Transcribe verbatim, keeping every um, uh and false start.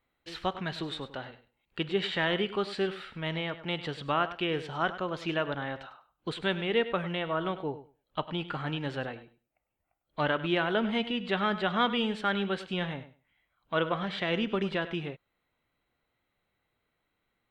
इस वक्त महसूस होता है कि जिस शायरी को सिर्फ मैंने अपने जज्बात के इजहार का वसीला बनाया था, उसमें मेरे पढ़ने वालों को अपनी कहानी नज़र आई। और अब ये आलम है कि जहाँ जहाँ भी इंसानी बस्तियाँ हैं और वहाँ शायरी पढ़ी जाती है,